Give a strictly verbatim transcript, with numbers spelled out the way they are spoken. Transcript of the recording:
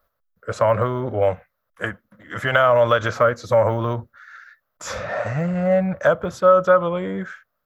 It's on Hulu. Well, it, if you're not on legit sites, it's on Hulu. Ten episodes, I believe.